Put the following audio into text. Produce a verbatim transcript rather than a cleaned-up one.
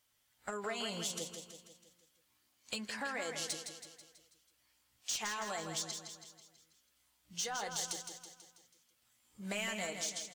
arranged, encouraged, challenged, judged, managed,